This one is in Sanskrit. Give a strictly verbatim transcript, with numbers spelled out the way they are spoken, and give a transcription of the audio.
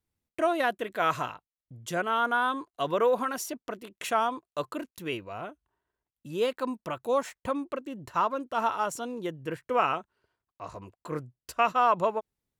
मेट्रोयात्रिकाः जनानाम् अवरोहणस्य प्रतीक्षाम् अकृत्वैव एकं प्रकोष्ठं प्रति धावन्तः आसन् यद् दृष्ट्वा अहं क्रुद्धः अभवम्।